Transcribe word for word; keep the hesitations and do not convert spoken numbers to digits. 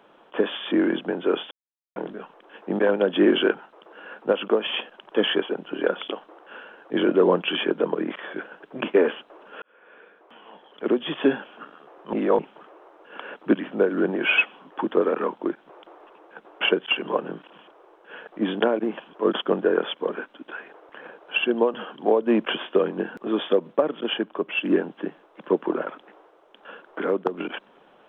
test series między Australią i Anglią. I miałem nadzieję, że nasz gość też jest entuzjastą i że dołączy się do moich gier. Rodzice i on byli w Melbourne już półtora roku przed Szymonem i znali polską diasporę tutaj. Szymon, młody i przystojny, został bardzo szybko przyjęty i popularny. Grał dobrze